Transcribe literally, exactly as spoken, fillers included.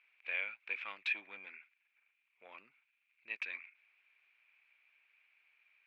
There, they found two women, one knitting.